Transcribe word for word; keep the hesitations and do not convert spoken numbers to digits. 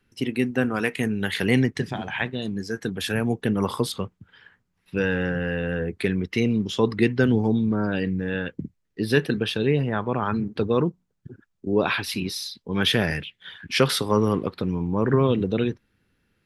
كتير جدا، ولكن خلينا نتفق على حاجة، إن الذات البشرية ممكن نلخصها في كلمتين بساط جدا، وهم إن الذات البشرية هي عبارة عن تجارب وأحاسيس ومشاعر. شخص غضب أكتر من مرة لدرجة